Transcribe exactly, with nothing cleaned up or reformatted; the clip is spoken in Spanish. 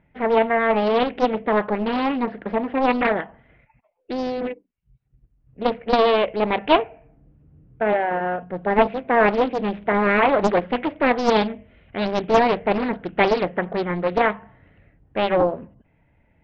No sabía nada de él, quién estaba con él, no, o sea, no sabía nada. Y le, le, le marqué para, pues, para ver si estaba bien, si necesitaba algo. Digo, sé que está bien, en el sentido de estar en un hospital y lo están cuidando ya, pero